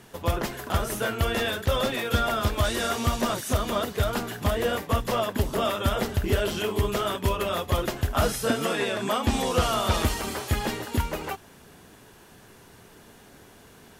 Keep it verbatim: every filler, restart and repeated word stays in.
Остальное Дойра, моя мама Самарканд, моя папа Бухара, я живу на Бора-Парк, остальное Мамура.